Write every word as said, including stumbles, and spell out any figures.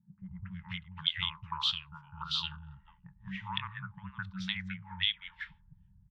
we became consumers, and, and one of the things that maybe